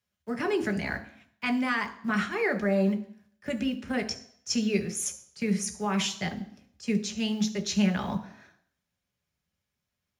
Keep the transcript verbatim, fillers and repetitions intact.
we're coming from there. And that my higher brain could be put to use to squash them, to change the channel.